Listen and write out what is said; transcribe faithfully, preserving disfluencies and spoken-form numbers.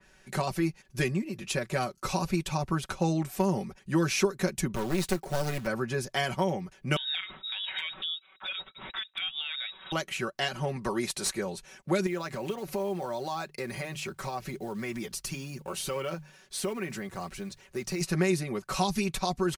Coffee? Then you need to check out Coffee Toppers Cold Foam, your shortcut to barista quality beverages at home. No flex your at-home barista skills. Whether you like a little foam or a lot, enhance your coffee, or maybe it's tea or soda. So many drink options. They taste amazing with Coffee Toppers